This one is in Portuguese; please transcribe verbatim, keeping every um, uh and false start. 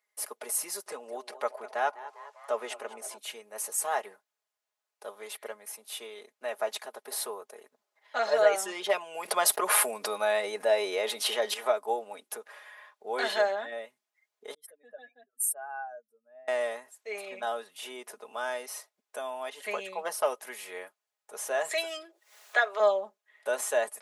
Se eu preciso ter um outro para cuidar, talvez para me sentir necessário, talvez para me sentir, né, vai de cada pessoa daí. Uhum. Mas aí isso já é muito mais profundo, né, e daí a gente já divagou muito hoje, uhum. né, e a gente também tá bem cansado, né, Sim. final do dia e tudo mais, então a gente Sim. pode conversar outro dia, tá certo? Sim, tá bom. Tá certo.